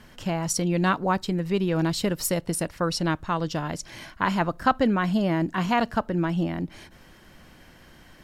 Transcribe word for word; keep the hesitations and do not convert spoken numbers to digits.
cast and you're not watching the video, and I should have said this at first and I apologize. I have a cup in my hand. I had a cup in my hand.